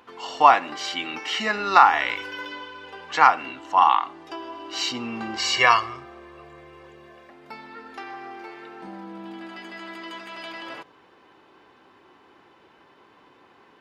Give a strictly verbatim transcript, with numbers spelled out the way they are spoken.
唤醒天籁，绽放馨香。